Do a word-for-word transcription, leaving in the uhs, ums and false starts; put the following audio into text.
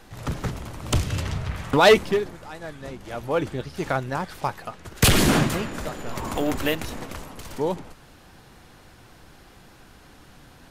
Zwei Kills mit einer Nade. Jawohl, ich bin richtig Granatfucker. Oh, blind. Wo?